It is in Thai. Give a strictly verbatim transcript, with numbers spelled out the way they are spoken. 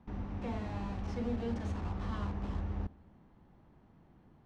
แกฉันมีเรื่องจะสารภาพ